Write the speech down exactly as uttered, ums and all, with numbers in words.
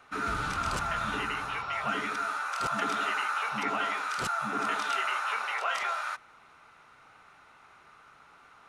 에스씨비 준비 완료. 에스씨비 준비 완료. 에스씨비 준비 완료.